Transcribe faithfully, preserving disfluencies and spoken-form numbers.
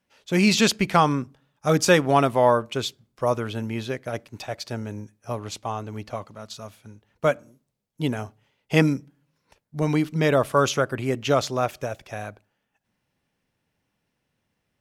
So he's just become, I would say, one of our just brothers in music. I can text him and he'll respond and we talk about stuff. And but, you know, him, when we made our first record, he had just left Death Cab.